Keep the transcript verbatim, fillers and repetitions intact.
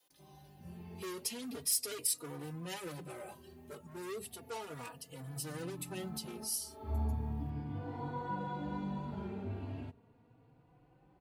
He attended state school in Maryleborough, but moved to Ballarat in his early twenties.